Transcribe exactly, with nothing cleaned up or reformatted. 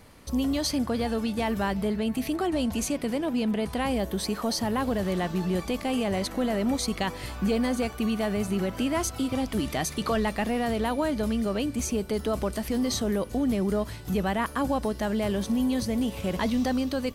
Niños en Collado Villalba, del veinticinco al veintisiete de noviembre trae a tus hijos al Ágora de la Biblioteca y a la Escuela de Música, llenas de actividades divertidas y gratuitas. Y con la Carrera del Agua el domingo veintisiete, tu aportación de solo un euro llevará agua potable a los niños de Níger. Ayuntamiento de